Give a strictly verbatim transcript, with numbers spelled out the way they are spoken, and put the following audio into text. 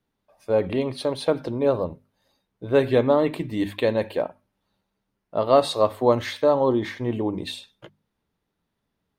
Tagi d tamsalt-nniḍen, d agama i k-id-yefkan akka, ɣas ɣef wannect-a ur yecni Lewnis.